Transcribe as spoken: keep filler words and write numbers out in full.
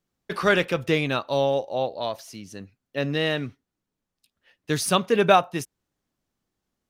a critic of Dana all, all off season. And then there's something about this